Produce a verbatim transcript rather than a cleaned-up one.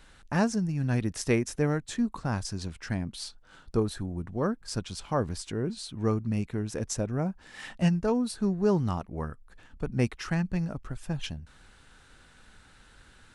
As in the United States, there are two classes of tramps, those who would work, such as harvesters, road makers, et cetera, and those who will not work, but make tramping a profession.